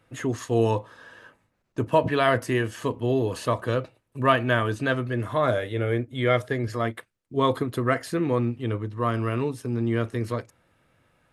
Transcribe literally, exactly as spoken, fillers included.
for the popularity of football or soccer right now has never been higher. You know, you have things like Welcome to Wrexham on, you know, with Ryan Reynolds, and then you have things like